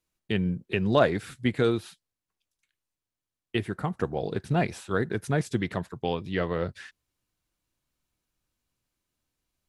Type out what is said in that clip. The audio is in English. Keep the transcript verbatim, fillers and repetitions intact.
in in life, because if you're comfortable, it's nice, right? It's nice to be comfortable. You have a